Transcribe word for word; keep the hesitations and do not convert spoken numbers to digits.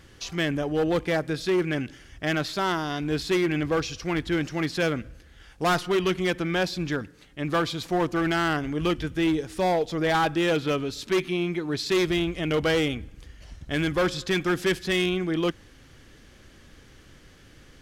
that we'll look at this evening and a sign this evening in verses twenty-two and twenty-seven. Last week, looking at the messenger in verses four through nine, we looked at the thoughts or the ideas of speaking, receiving, and obeying. And then verses ten through fifteen, we looked